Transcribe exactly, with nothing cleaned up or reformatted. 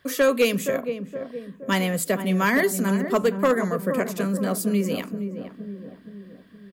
Show Game Show. My name is Stephanie Myers, and I'm the public programmer for Touchstone's Nelson Museum.